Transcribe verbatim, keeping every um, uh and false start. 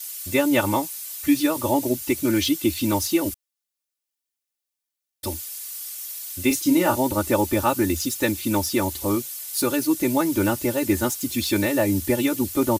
Dernièrement, plusieurs grands groupes technologiques et financiers ont destiné à rendre interopérables les systèmes financiers entre eux. Ce réseau témoigne de l'intérêt des institutionnels à une période où peu d'entreprises